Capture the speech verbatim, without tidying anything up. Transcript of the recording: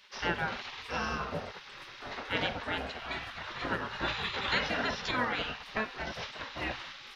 set of uh, any printing. This is the story of this